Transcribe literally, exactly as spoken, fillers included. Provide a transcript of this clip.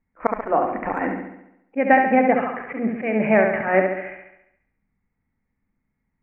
crossed all the time. He had that, he had the Huxley Finn haircut.